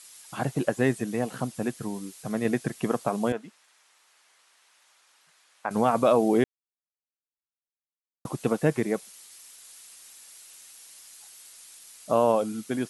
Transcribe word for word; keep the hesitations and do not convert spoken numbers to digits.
عارف الازايز اللي هي الخمسة لتر والثمانية لتر الكبيره بتاع الميه دي، انواع بقى وايه. كنت بتاجر يا ابني. اه البلي